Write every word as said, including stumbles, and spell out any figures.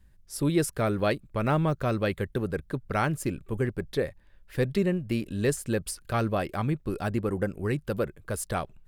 Suez கால்வாய் Panama கால்வாய் கட்டுவதற்குப் பிரான்சில் புகழ்பெற்ற ஃபெர்டினண்ட் தி லெஸ்லெப்ஸ் கால்வாய் அமைப்பு அதிபருடன் உழைத்தவர் கஸ்டாவ்.